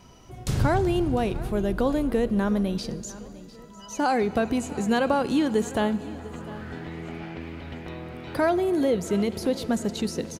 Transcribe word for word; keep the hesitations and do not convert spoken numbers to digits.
Carleen White for the Golden Good nominations. Sorry puppies, it's not about you this time. Carleen lives in Ipswich, Massachusetts.